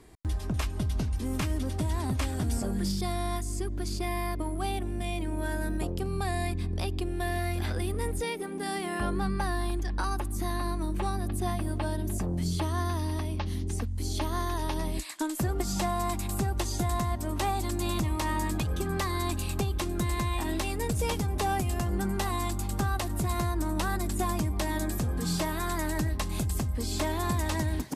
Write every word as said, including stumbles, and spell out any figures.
Super shy, super shy, but wait a minute while I make you mine, make you mine. 떨리는 지금도 you're on my mind all the time. I wanna tell you but I'm super shy, super shy. I'm super shy, super shy, but wait a minute while I make you mine, make you mine. 떨리는 지금도 you're on my mind all the time. I wanna tell you but I'm super shy, super shy.